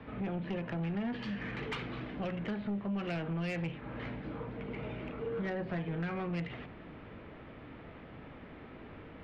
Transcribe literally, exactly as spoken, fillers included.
Vamos a ir a caminar. Ahorita son como las nueve. Ya desayunamos, miren.